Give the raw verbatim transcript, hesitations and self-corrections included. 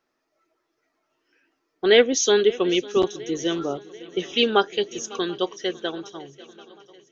On every Sunday from April to December, a flea market is conducted downtown.